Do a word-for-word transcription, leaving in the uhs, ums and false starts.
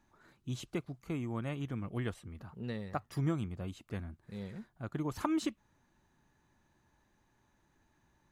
이십 대 국회의원의 이름을 올렸습니다. 네. 딱 두 명입니다. 이십 대는. 네. 아, 그리고 삼십